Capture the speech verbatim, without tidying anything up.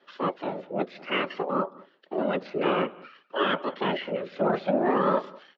such as what's taxable and what's not, the application of sourcing rules,